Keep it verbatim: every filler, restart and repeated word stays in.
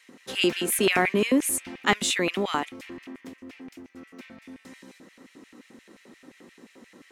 K V C R News, I'm Shireen Awad.